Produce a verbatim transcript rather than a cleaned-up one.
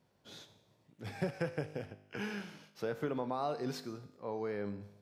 Så jeg føler mig meget elsket, og øh,